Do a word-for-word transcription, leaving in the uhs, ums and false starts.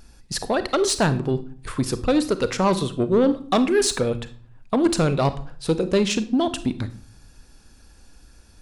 It's quite understandable if we suppose that the trousers were worn under a skirt and were turned up so that they should not be